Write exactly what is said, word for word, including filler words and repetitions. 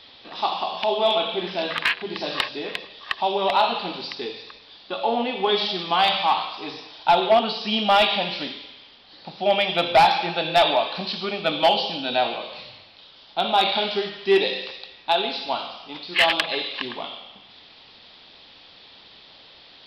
how, how well my predecessors, predecessors did, how well other countries did. The only wish in my heart is I want to see my country performing the best in the network, contributing the most in the network. And my country did it, at least once, in two thousand eight Q one.